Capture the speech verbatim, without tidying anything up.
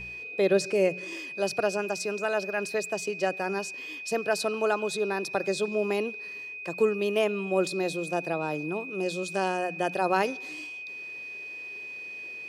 Però és que les presentacions de les grans festes sitgetanes sempre són molt emocionants perquè és un moment que culminem molts mesos de treball, no? Mesos de, de treball.